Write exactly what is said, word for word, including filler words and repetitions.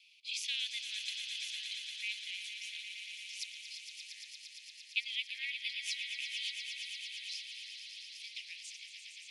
She saw that London was subject to franchising and it occurred that his family